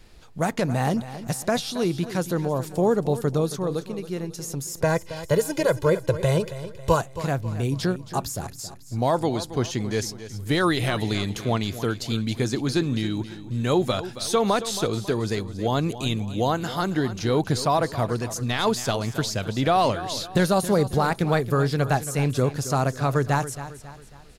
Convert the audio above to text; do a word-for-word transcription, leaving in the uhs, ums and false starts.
Recommend, especially because they're more affordable for those who are looking to get into some spec that isn't going to break the bank, but could have major upsides. Marvel was pushing this very heavily in twenty thirteen because it was a new Nova, so much so that there was a one in one hundred Joe Quesada cover that's now selling for seventy dollars. There's also a black and white version of that same Joe Quesada cover that's